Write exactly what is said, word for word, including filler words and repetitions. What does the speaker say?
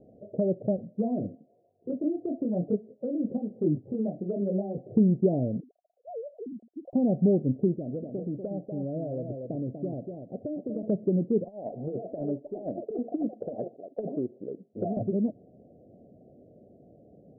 terracotta giants. It's an interesting one because any country pretty much is only allowed two giants. You can't have more than two giants. That's the Dancing Royale of the Spanish giant. I don't think that's been a good art with the Spanish giant. It's quite obviously. They're not.